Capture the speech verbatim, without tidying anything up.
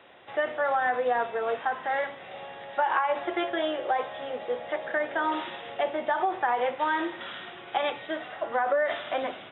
good for whenever you have really cuts hurt. But I typically like to use this curry comb. It's a double-sided one, and it's just rubber, and it's